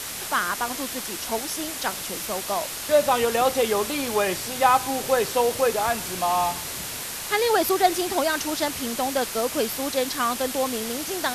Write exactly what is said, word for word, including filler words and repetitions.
法帮助自己重新掌权收购。院长有了解有立委施压部会收贿的案子吗？和立委苏震清同样出身屏东的阁揆苏贞昌跟多名民进党